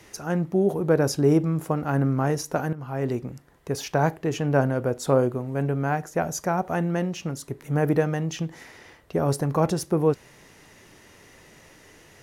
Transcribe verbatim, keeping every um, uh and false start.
Es ist ein Buch über das Leben von einem Meister, einem Heiligen. Das stärkt dich in deiner Überzeugung, wenn du merkst, ja, es gab einen Menschen, und es gibt immer wieder Menschen, die aus dem Gottesbewusstsein